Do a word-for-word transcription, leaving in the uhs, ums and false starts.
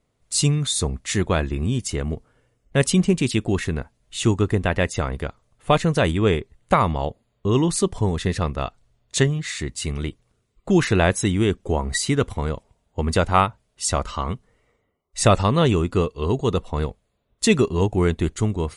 惊悚志怪灵异节目。那今天这期故事呢，修哥跟大家讲一个发生在一位大毛俄罗斯朋友身上的真实经历。故事来自一位广西的朋友，我们叫他小唐。小唐呢有一个俄国的朋友，这个俄国人对中国